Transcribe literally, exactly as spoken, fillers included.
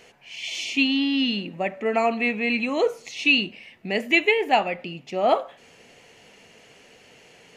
She. What pronoun we will use? She. Miss Divya is our teacher.